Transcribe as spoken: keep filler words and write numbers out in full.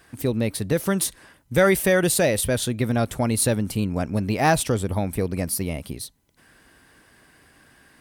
field makes a difference. Very fair to say, especially given how twenty seventeen went when the Astros at home field against the Yankees.